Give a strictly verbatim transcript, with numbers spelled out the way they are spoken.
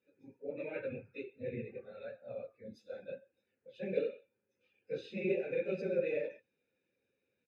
പൂർണ്ണമായിട്ട് മുക്തി നേടിയിരിക്കുന്നതാണ് ക്വീൻസ്ലാൻഡ്. പക്ഷെങ്കിൽ കൃഷി അഗ്രികൾച്ചറിനെ